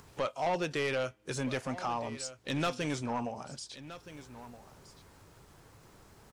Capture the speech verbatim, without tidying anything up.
but all the data is in different columns, and nothing is normalized.